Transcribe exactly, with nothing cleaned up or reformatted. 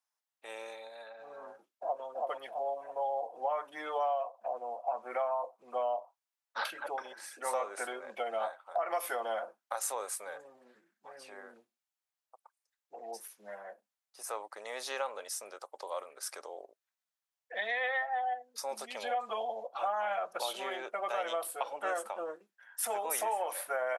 へえ。あのやっぱり日本の和牛はあの油が均等に広がってるみたいな、ね、はいはい、ありますよね。あ、そうですね。和牛。そうですね。実は僕ニュージーランドに住んでたことがあるんですけど。ええー。その時もニュージーランド、はい、私も行ったことあります。あ、本当ですか。うん、そうそうですね。